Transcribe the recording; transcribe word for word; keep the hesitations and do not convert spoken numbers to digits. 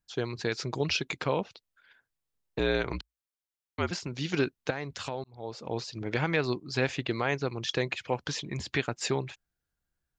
Also wir haben uns ja jetzt ein Grundstück gekauft äh, und mal wissen, wie würde dein Traumhaus aussehen? Weil wir haben ja so sehr viel gemeinsam und ich denke, ich brauche ein bisschen Inspiration.